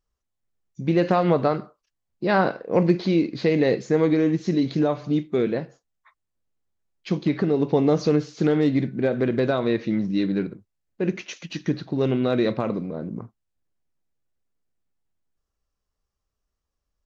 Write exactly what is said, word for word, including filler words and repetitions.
Bilet almadan ya oradaki şeyle sinema görevlisiyle iki laflayıp böyle çok yakın olup ondan sonra sinemaya girip biraz böyle bedavaya film izleyebilirdim. Böyle küçük küçük kötü kullanımlar yapardım galiba.